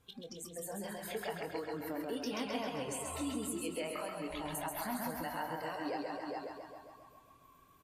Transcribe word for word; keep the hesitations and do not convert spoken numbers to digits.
Mit diesem besonderen Flugangebot von Etihad Airways fliegen Sie in der Economy Class ab Frankfurt nach Abu Dhabi.